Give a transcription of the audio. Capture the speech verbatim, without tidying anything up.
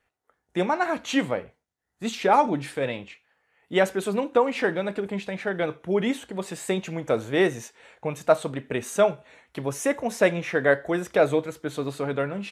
Tem uma narrativa aí. Existe algo diferente. E as pessoas não estão enxergando aquilo que a gente está enxergando. Por isso que você sente muitas vezes, quando você está sob pressão, que você consegue enxergar coisas que as outras pessoas ao seu redor não,